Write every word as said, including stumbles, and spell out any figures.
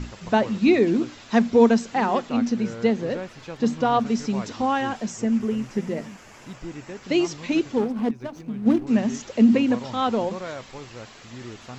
But you have brought us out into this desert to starve this entire assembly to death. These people had just witnessed and been a part of